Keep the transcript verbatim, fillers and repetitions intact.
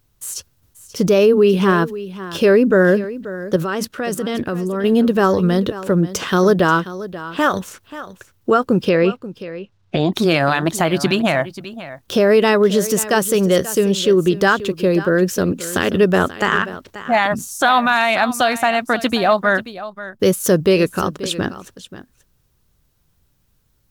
Today we have Carrie Burr, the Vice President of Learning and Development from Teladoc Health. Welcome, Carrie. Thank you. I'm excited to be here. Carrie and I were just discussing that soon she will be Doctor Carrie Berg, so I'm excited about that. Yes, so am I. I'm so excited for it to be over. It's a big accomplishment.